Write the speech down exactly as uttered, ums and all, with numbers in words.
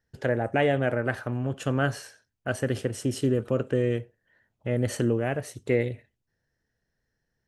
estar en la playa, me relaja mucho más hacer ejercicio y deporte en ese lugar, así que